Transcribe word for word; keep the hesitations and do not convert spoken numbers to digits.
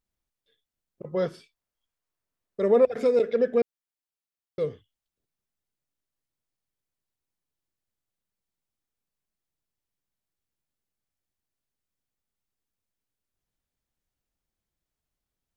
No, pues, pero bueno, Alexander, ¿qué me cuentas?